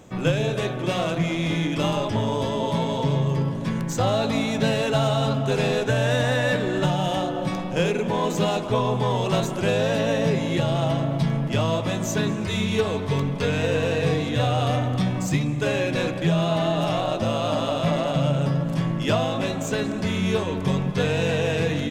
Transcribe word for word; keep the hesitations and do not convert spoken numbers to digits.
Le declaré el amor, salí delante de ella, hermosa como la estrella, ya me encendió con ella, sin tener piedad, ya me encendió con ella.